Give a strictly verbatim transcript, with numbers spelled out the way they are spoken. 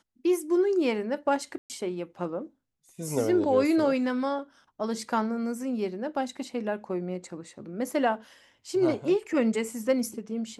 Biz bunun yerine başka bir şey yapalım. Siz ne Sizin bu oyun öneriyorsunuz? oynama alışkanlığınızın yerine başka şeyler koymaya çalışalım. Mesela Hı şimdi hı. ilk önce sizden istediğim şey